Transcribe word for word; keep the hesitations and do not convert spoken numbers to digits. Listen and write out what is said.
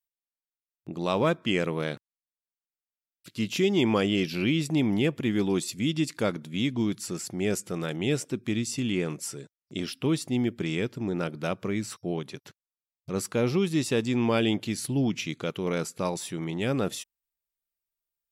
Глава первая. В течение моей жизни мне привелось видеть, как двигаются с места на место переселенцы и что с ними при этом иногда происходит. Расскажу здесь один маленький случай, который остался у меня на всю